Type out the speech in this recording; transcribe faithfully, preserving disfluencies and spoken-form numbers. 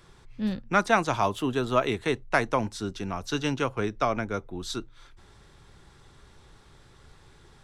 嗯，那这样子好处就是说也可以带动资金哦，资金就回到那个股市。